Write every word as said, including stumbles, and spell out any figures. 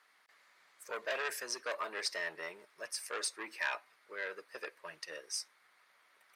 For better physical understanding, let's first recap where the pivot point is.